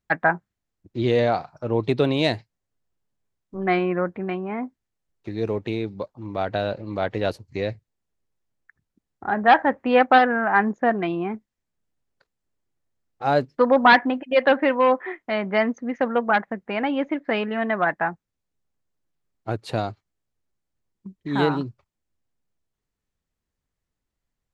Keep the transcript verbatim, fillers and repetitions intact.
आटा। ये रोटी तो नहीं है? नहीं, रोटी नहीं है। क्योंकि रोटी ब- बाटा बाटी जा सकती है। आ, जा सकती है पर आंसर नहीं है। आज तो वो बांटने के लिए तो फिर वो जेंट्स भी सब लोग बांट सकते हैं ना, ये सिर्फ सहेलियों ने बांटा। अच्छा। ये हाँ।